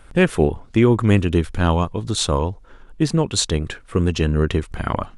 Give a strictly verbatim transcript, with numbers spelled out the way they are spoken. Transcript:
Therefore, the augmentative power of the soul is not distinct from the generative power.